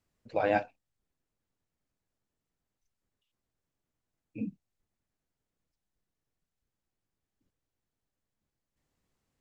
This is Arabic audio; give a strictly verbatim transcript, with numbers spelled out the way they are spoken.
يطلع يعني.